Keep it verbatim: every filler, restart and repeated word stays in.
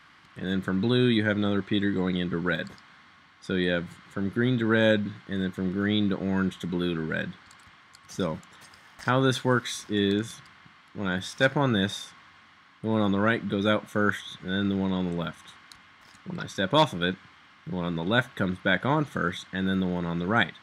And then from blue, you have another repeater going into red. So you have from green to red, and then from green to orange to blue to red. So how this works is when I step on this, the one on the right goes out first, and then the one on the left. When I step off of it, the one on the left comes back on first, and then the one on the right.